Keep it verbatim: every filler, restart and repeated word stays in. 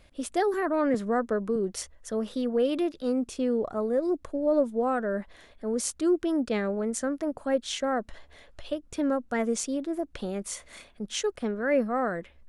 He still had on his rubber boots, so he waded into a little pool of water and was stooping down when something quite sharp picked him up by the seat of the pants and shook him very hard.